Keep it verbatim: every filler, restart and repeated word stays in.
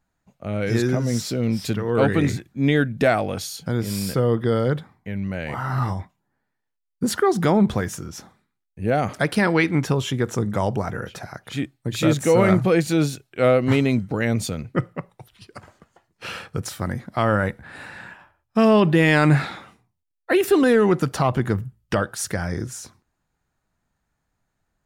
uh, is His coming soon. To story. Opens near Dallas. That is in, so good. In May. Wow. This girl's going places. Yeah. I can't wait until she gets a gallbladder attack. She, like she's going uh, places, uh, meaning Branson. Yeah. That's funny. All right. Oh, Dan. Are you familiar with the topic of dark skies?